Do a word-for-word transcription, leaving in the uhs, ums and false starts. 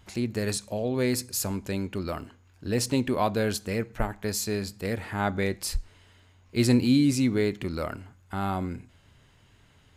There is always something to learn. Listening to others, their practices, their habits is an easy way to learn. Um,